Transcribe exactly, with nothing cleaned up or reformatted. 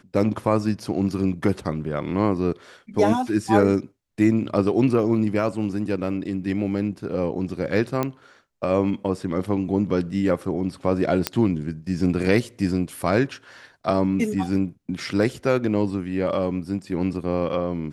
dann quasi zu unseren Göttern werden. Ne? Also für Ja, uns ist ja voll. den, also unser Universum sind ja dann in dem Moment äh, unsere Eltern. Ähm, aus dem einfachen Grund, weil die ja für uns quasi alles tun. Die sind recht, die sind falsch, ähm, die Genau. sind schlechter, genauso wie ähm, sind sie unsere ähm,